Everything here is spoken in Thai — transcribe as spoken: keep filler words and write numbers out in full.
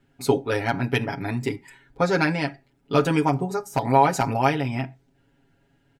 สุขเลยครับมันเป็นแบบนั้นจริงเพราะฉะนั้นเนี่ยเราจะมีความทุกข์สักสองร้อย สามร้อยอะไรเงี้ย